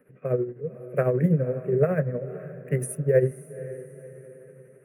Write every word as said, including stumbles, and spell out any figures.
al fraŭlino de Lanjo pri siaj